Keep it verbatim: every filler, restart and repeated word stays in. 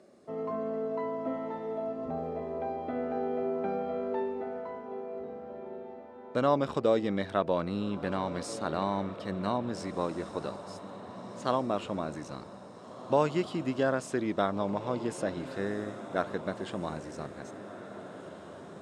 به نام خدای مهربانی، به نام سلام که نام زیبای خداست. سلام بر شما عزیزان. با یکی دیگر از سری برنامه‌های صحیفه در خدمت شما عزیزان هستم.